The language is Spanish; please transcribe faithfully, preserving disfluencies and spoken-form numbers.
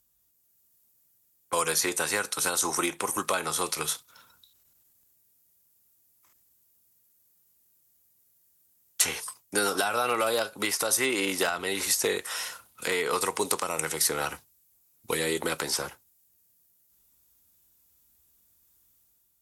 Pobrecita, ¿cierto? O sea, sufrir por culpa de nosotros. Sí. No, la verdad no lo había visto así y ya me dijiste eh, otro punto para reflexionar. Voy a irme a pensar.